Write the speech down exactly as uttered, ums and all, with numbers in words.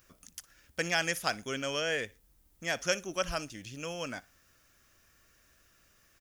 เป็นงานในฝันกูเลยนะเว้ยเนี่ยเพื่อนกูก็ทำอยู่ที่นู่นอ่ะ